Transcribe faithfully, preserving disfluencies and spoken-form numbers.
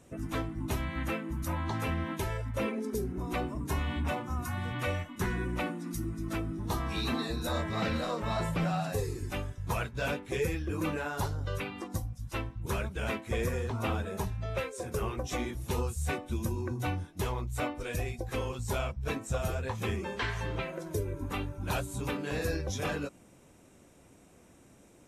Lova, lova stai, guarda che luna, guarda che mare, se non ci fossi tu non saprei cosa pensare. Hey, lassù nel cielo